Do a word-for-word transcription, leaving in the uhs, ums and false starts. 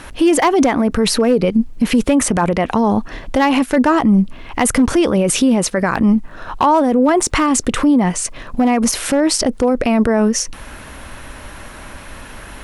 He is evidently persuaded, if he thinks about it at all, that I have forgotten, as completely as he has forgotten, all that once passed between us when I was first at Thorpe Ambrose.